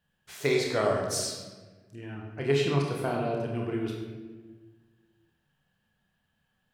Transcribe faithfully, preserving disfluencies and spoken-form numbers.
Face guards. Yeah. I guess she must have found out that nobody was